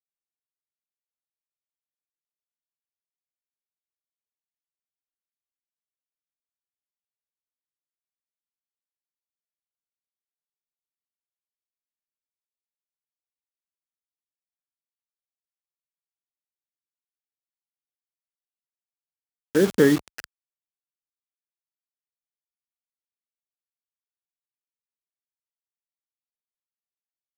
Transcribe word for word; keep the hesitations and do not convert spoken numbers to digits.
Perfeito.